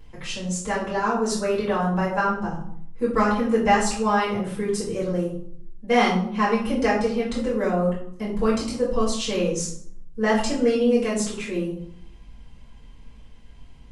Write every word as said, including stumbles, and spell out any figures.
Danglars was waited on by Vampa, who brought him the best wine and fruits of Italy. Then, having conducted him to the road and pointed to the post-chaise, left him leaning against a tree.